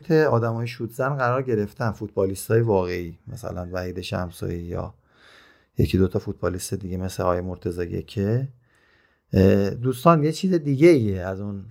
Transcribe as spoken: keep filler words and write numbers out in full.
آدمای شوت زن قرار گرفتن، فوتبالیستای واقعی، مثلا وحید شمسایی یا یکی دوتا فوتبالیست دیگه مثل آقای مرتضی که دوستان یه چیز دیگه ایه از اون